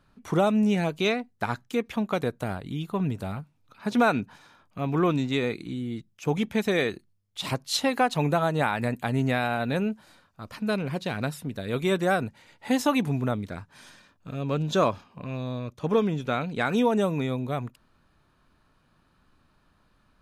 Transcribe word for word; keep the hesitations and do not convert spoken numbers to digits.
불합리하게 낮게 평가됐다 이겁니다. 하지만 물론 이제 이 조기 폐쇄 자체가 정당하냐 아니냐는 판단을 하지 않았습니다. 여기에 대한 해석이 분분합니다. 먼저 더불어민주당 양이원영 의원과 함께